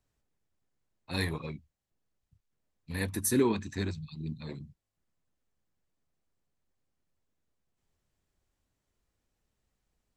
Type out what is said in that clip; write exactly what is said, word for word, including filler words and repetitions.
ايوه ايوه، ما هي بتتسلق وتتهرس بعدين، ايوه.